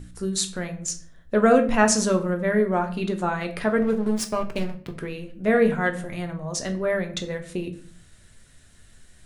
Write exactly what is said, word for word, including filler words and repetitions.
Blue Springs. The road passes over a very rocky divide covered with loose volcanic debris, very hard for animals and wearing to their feet.